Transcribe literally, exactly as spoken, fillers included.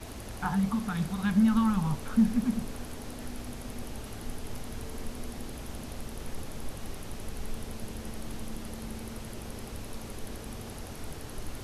Ah les copains, il faudrait venir dans l'Europe.